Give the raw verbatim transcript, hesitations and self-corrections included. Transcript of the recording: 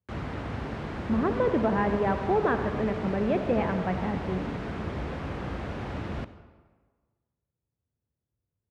Muhammadu Buhari ya koma Katsina kamar yadda ya ambata su.